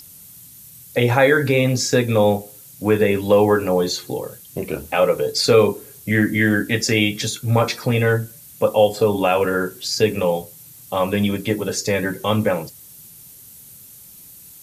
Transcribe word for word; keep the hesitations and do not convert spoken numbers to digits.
a higher gain signal with a lower noise floor okay. out of it. So you're you're it's a just much cleaner but also louder signal um, than you would get with a standard unbalanced.